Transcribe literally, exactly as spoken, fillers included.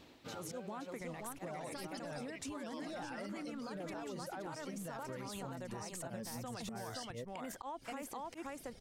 Choose your want for your next category. European leather, premium luxury, luxury, leather bags, and so much more. And it's all priced all priced at